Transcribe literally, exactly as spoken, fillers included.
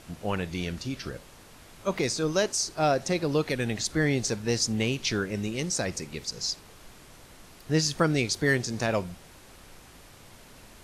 on a D M T trip. Okay, so let's uh, take a look at an experience of this nature and the insights it gives us. This is from the experience entitled